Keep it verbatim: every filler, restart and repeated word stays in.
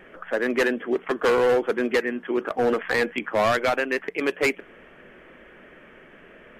I didn't get into it for girls. I didn't get into it to own a fancy car. I got in it to imitate